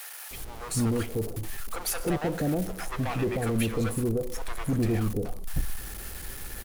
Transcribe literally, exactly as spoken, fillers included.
Une autre prise. Comme ça, vous pouvez parvenir comme philosophe ou des auditeurs.